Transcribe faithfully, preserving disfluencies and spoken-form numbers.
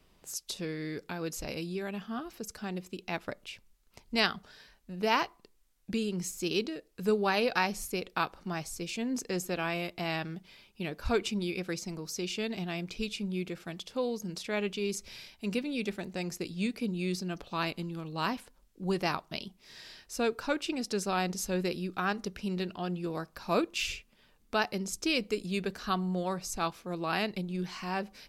to, I would say, a year and a half is kind of the average. Now, that being said, the way I set up my sessions is that I am, you know, coaching you every single session, and I am teaching you different tools and strategies and giving you different things that you can use and apply in your life without me. So coaching is designed so that you aren't dependent on your coach, but instead that you become more self-reliant and you have